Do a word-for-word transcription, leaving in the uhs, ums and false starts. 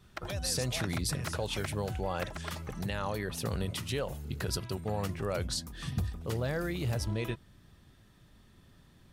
centuries and cultures worldwide, but now you're thrown into jail because of the war on drugs. Larry has made it